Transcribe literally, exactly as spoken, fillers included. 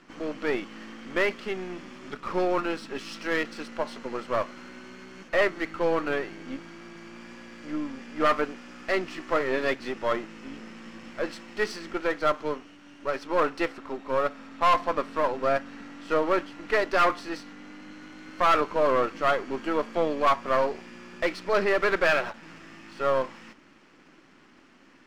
will be making the corners as straight as possible as well. Every corner you you, you have an entry point and an exit point. It's, this is a good example of, well, it's more a difficult corner, half on the throttle there. So when we get down to this final corner on the track, we'll do a full lap and I'll explain it a bit better. So